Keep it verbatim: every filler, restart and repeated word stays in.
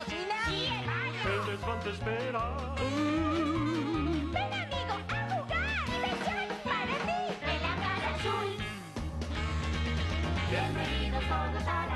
Ellos van a esperar. Ven amigo, a jugar. Diversión para ti. De la Casa Azul. Bienvenidos todos a la